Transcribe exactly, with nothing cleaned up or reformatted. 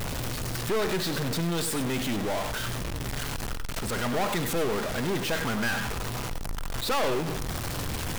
I feel like it should continuously make you walk. It's like I'm walking forward, I need to check my map. So,